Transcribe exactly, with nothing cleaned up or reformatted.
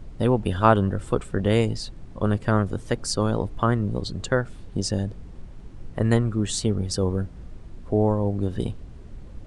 "They will be hot underfoot for days, on account of the thick soil of pine needles and turf," he said, and then grew serious over poor Ogilvy.